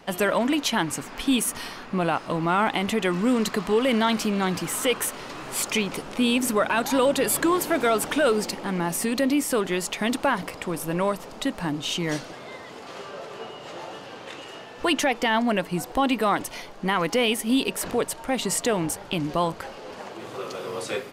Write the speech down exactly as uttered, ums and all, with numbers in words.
As their only chance of peace, Mullah Omar entered a ruined Kabul in nineteen ninety-six. Street thieves were outlawed, schools for girls closed, and Massoud and his soldiers turned back towards the north to Panjshir. We tracked down one of his bodyguards. Nowadays, he exports precious stones in bulk.